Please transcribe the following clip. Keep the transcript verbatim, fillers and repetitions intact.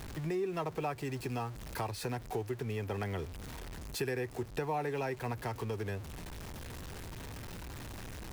ഇന്ത്യയിൽ നടപ്പിലാക്കിയിരിക്കുന്ന കർശന കോവിഡ് നിയന്ത്രണങ്ങൾ ചിലരെ കുറ്റവാളികളായി കണക്കാക്കുന്നതിന്